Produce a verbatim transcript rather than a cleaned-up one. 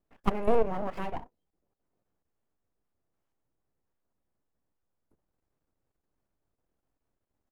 حمامين أهم حاجة.